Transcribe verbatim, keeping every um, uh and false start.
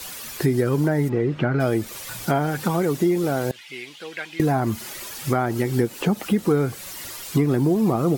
Thì giờ hôm nay để trả lời à, câu hỏi đầu tiên là hiện tôi đang đi làm và nhận được JobKeeper nhưng lại muốn mở một